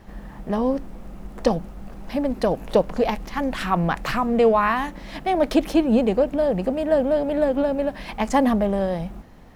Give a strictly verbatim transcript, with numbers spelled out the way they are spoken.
แล้วจบให้มันจบจบคือแอคชั่นทำอะทำเดี๋ยววะแม่งมาคิดคิดอย่างนี้เดี๋ยวก็เลิกเดี๋ยวก็ไม่เลิกเลิกไม่เลิกเลิกไม่เลิกแอคชั่นทำไปเลย